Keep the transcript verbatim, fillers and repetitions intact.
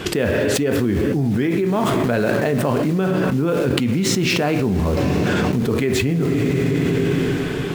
der sehr viel Umwege macht, weil er einfach immer nur eine gewisse Steigung hat. Und da geht es hin.